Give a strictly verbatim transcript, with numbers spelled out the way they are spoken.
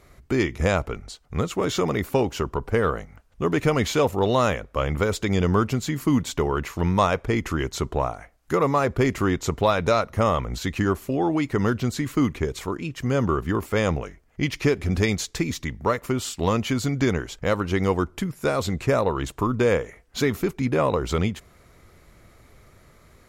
big happens, and that's why so many folks are preparing. They're becoming self-reliant by investing in emergency food storage from My Patriot Supply. Go to my patriot supply dot com and secure four-week emergency food kits for each member of your family. Each kit contains tasty breakfasts, lunches, and dinners, averaging over two thousand calories per day. Save fifty dollars on each